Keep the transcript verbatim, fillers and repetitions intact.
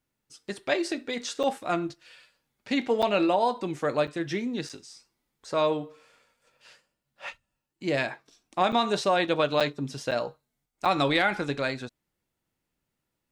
It's basic bitch stuff, and people want to laud them for it like they're geniuses. So, yeah, I'm on the side of I'd like them to sell. Oh no, we aren't at the Glazers.